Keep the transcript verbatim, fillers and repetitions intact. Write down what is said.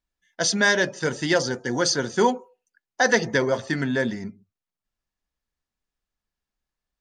asma ara d-ter tyaziḍt-iw asertu, ad ak-d-awiɣ timellalin.